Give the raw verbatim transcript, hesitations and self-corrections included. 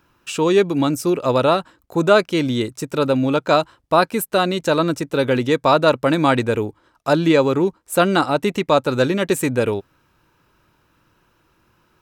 ಶೋಯೆಬ್ ಮನ್ಸೂರ್ ಅವರ ಖುದಾ ಕೆ ಲಿಯೆ ಚಿತ್ರದ ಮೂಲಕ ಪಾಕಿಸ್ತಾನಿ ಚಲನಚಿತ್ರಗಳಿಗೆ ಪಾದಾರ್ಪಣೆ ಮಾಡಿದರು, ಅಲ್ಲಿ ಅವರು ಸಣ್ಣ ಅತಿಥಿ ಪಾತ್ರದಲ್ಲಿ ನಟಿಸಿದ್ದರು.